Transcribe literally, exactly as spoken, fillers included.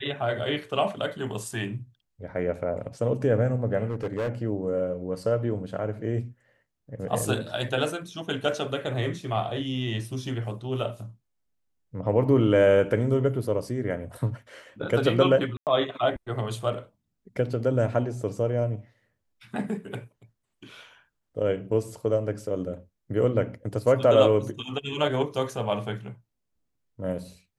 اي حاجه، اي اختراع في الاكل يبقى الصين. دي حقيقة فعلا، بس أنا قلت يابان هم بيعملوا ترياكي و- ووسابي ومش عارف إيه. اصل انت لازم تشوف الكاتشب ده كان هيمشي مع اي سوشي بيحطوه؟ لا. ما هو برضه التانيين دول بياكلوا صراصير يعني. ده الكاتشب التانيين ده دول اللي بيبلعوا اي حاجه، فمش فارقه. الكاتشب ده اللي هيحلي الصرصار يعني. طيب بص، خد عندك السؤال ده، بيقول لك انت اتفرجت السؤال ده على لا، أولمبي. السؤال ده لو انا جاوبته اكسب على فكره. ماشي.